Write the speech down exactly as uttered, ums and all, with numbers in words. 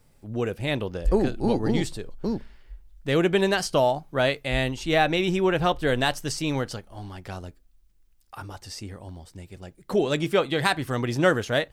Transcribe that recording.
would have handled it, ooh, ooh, what we're ooh, used to. Ooh. They would have been in that stall, right? And she, yeah, maybe he would have helped her. And that's the scene where it's like, oh my God, like, I'm about to see her almost naked. Like, cool. Like, you feel, you're happy for him, but he's nervous, right?